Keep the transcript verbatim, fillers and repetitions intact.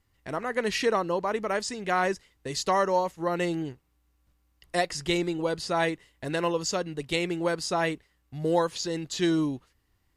And I'm not going to shit on nobody, but I've seen guys, they start off running X gaming website, and then all of a sudden the gaming website morphs into